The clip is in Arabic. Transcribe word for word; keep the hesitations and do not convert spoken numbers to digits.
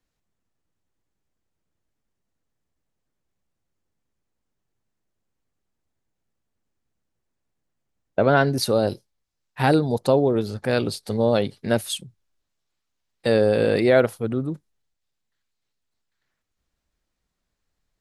طب انا عندي سؤال. هل مطور الذكاء الاصطناعي نفسه آه يعرف حدوده؟